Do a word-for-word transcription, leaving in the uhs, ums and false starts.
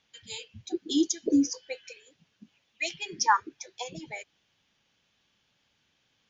navigate to each of these quickly, we can jump to anywhere